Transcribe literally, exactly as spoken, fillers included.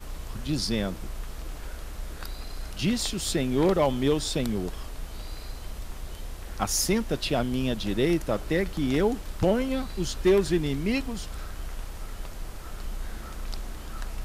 dizendo: disse o Senhor ao meu Senhor: assenta-te à minha direita até que eu ponha os teus inimigos